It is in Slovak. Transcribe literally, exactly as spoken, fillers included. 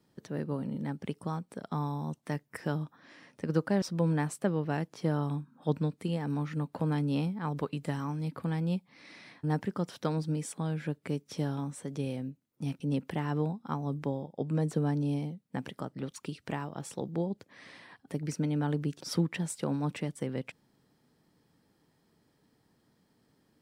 svetovej vojny napríklad, tak, tak dokáže sobom nastavovať hodnoty a možno konanie, alebo ideálne konanie. Napríklad v tom zmysle, že keď sa deje nejaké neprávo alebo obmedzovanie napríklad ľudských práv a slobôd, tak by sme nemali byť súčasťou mlčiacej väčšiny.